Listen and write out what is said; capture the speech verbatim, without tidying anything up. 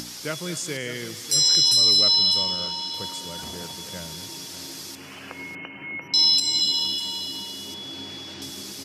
Definitely save. Let's get some other weapons on our quick select here if we can.